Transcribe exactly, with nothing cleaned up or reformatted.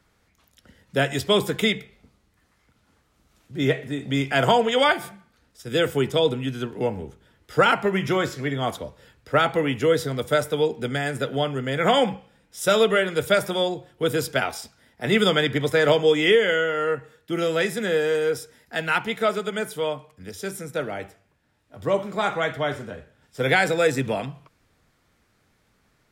that you're supposed to keep, be, be at home with your wife. So therefore he told him you did the wrong move. Proper rejoicing, reading article. Proper rejoicing on the festival demands that one remain at home, celebrating the festival with his spouse. And even though many people stay at home all year due to the laziness and not because of the mitzvah, in this instance they're right. A broken clock right twice a day. So the guy's a lazy bum.